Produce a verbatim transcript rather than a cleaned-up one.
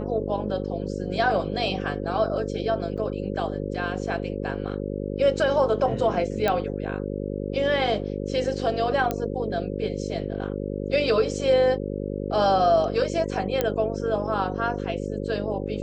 过光的同时，你要有内涵，然后而且要能够引导人家下订单嘛，因为最后的动作还是要有呀。因为其实纯流量是不能变现的啦，因为有一些呃有一些产业的公司的话，它还是最后必须